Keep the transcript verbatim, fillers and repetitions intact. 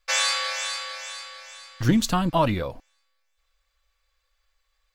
Dreamstime Audio.